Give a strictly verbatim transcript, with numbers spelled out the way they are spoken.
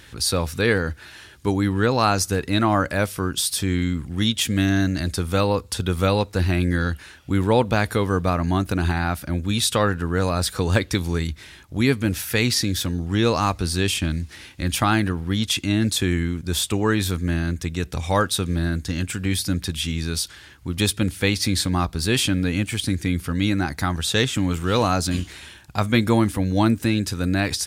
itself there. But we realized that in our efforts to reach men and to develop to develop the hangar, we rolled back over about a month and a half, and we started to realize collectively we have been facing some real opposition in trying to reach into the stories of men, to get the hearts of men, to introduce them to Jesus. We've just been facing some opposition. The interesting thing for me in that conversation was realizing I've been going from one thing to the next